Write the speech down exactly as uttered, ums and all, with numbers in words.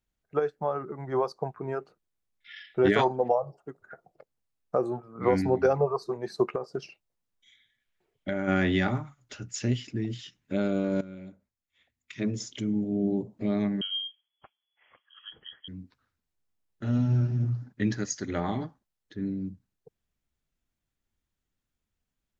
vielleicht mal irgendwie was komponiert. Vielleicht Ja, auch ein normales Stück. Also was ähm, Moderneres und nicht so klassisch. äh, ja, tatsächlich. Äh, kennst du ähm, äh, Interstellar? Den,